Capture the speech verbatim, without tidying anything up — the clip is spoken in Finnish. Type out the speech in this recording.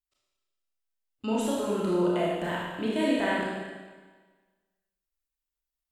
Musta tuntuu, että mikäli tämän